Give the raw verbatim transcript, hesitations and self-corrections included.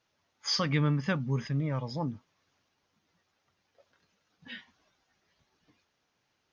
Tṣeggmem tawwurt-nni yerrẓen.